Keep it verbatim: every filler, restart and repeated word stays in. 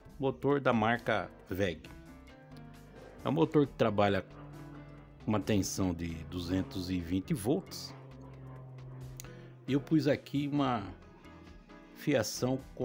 Motor da marca V E G. É um motor que trabalha com uma tensão de duzentos e vinte volts. E eu pus aqui uma fiação com